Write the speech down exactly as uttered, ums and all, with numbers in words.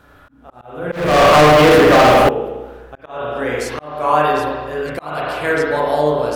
Uh, learning about how He is a God of hope, a God of grace, how God is a God that cares about all of us.